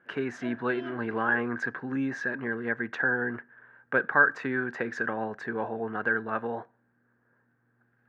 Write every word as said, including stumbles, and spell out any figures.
Casey blatantly lying to police at nearly every turn, but part two takes it all to a whole nother level.